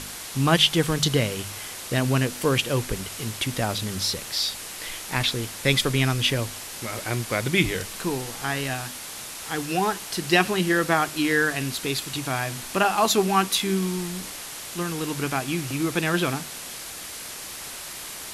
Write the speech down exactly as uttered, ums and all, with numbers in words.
Much different today than when it first opened in two thousand six. Ashley, thanks for being on the show. I'm glad to be here. Cool. I uh, I want to definitely hear about Ear and Space fifty-five, but I also want to learn a little bit about you. You grew up in Arizona.